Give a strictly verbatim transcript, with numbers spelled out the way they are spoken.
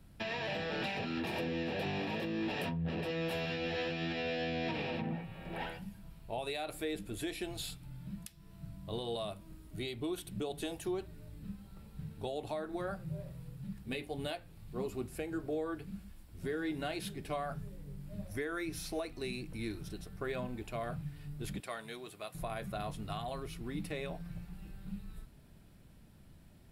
All the out-of-phase positions, a little uh, V A boost built into it, gold hardware, maple neck, rosewood fingerboard, very nice guitar, very slightly used. It's a pre-owned guitar. This guitar new was about five thousand dollars retail.